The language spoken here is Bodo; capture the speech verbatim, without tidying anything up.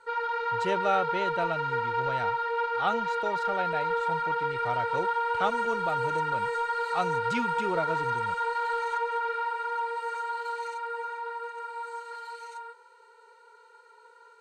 जेब्ला बे दालाननि बिगुमाया आं स्ट'र सालायनाय सम्पथिनि भाराखौ थाम गुन बांहोदोंमोन, आं दिउ-दिउ रागा जोंदोंमोन।